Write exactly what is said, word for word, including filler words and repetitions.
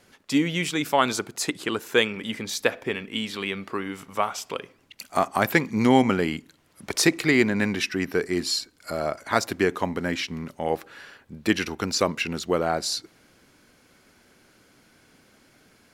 Do you usually find there's a particular thing that you can step in and easily improve vastly? Uh, I think normally, particularly in an industry that is uh, has to be a combination of digital consumption as well as